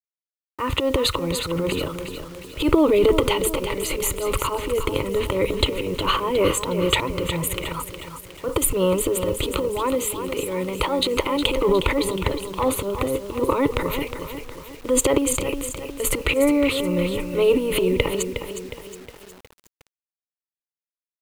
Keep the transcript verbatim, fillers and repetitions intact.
After their scores were revealed, people rated the test takers who spilled coffee at the end of their interview the highest on the attractiveness scale. What this means is that people want to see that you're an intelligent and capable person, but also that you aren't perfect. The study states a superior human may be viewed as